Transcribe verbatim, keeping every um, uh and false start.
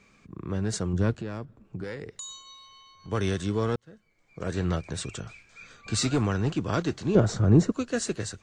मैंने समझा कि आप गए। बड़ी अजीब औरत है। राजेंद्र नाथ ने सोचा, किसी के मरने की बात इतनी आसानी से कोई कैसे कह सकता।